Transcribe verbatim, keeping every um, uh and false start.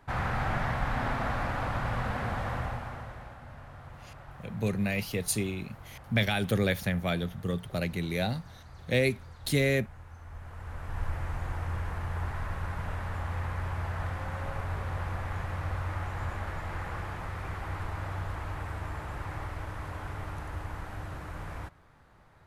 Μπορεί να έχει έτσι μεγαλύτερο lifetime value από την πρώτη του παραγγελία. Ε, και